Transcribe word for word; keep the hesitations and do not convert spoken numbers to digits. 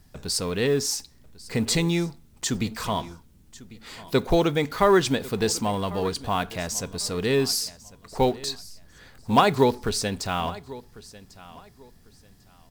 episode is continue to become. The quote of encouragement for this Small Love Always podcast episode is, quote, my growth percentile